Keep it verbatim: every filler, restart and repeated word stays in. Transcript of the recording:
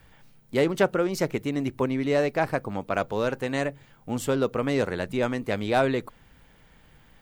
Y hay muchas provincias que tienen disponibilidad de caja como para poder tener un sueldo promedio relativamente amigable